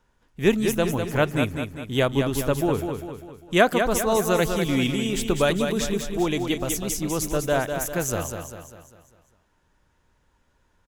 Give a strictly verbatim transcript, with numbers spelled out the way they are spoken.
Вернись домой, к родным, я буду с тобою. Иаков послал за Рахилью и Лией, чтобы они вышли в поле, где паслись его стада, и сказал: